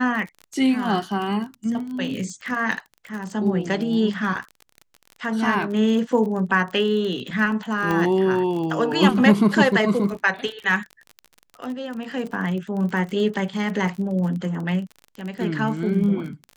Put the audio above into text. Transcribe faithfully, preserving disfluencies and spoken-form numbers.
ากค่ะจริงเหรอคะอืสเปมซค่ะค่ะสโอ้มุยก็ดีค่ะพังงาค่ะนนี่ฟูลมูนปาร์ตี้ห้ามพลาโอ้ ดค่ะแต่อ้นก็ยังไม่เคยไปฟูลมูนปาร์ตี้นะอ้นก็ยังไม่เคยไปฟูลมูนปาร์ตี้ไปแค่แบล็กมูนแต่ยังไม่ยังไม่เคอืยเข้าฟูลมูมน